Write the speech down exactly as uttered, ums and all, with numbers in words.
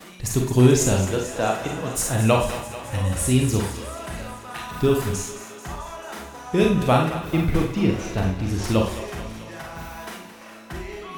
desto größer wird da in uns ein Loch, eine Sehnsucht, Bedürfnis. Irgendwann implodiert dann dieses Loch.